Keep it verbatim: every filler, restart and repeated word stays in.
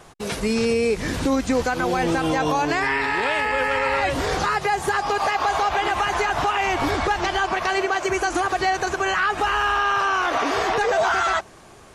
Dituju karena Wildshark-nya connect. Ada satu Tempest Open-nya Bajak Point. Bahkan dalam perkali ini masih bisa selamat dari tersebut. Alvar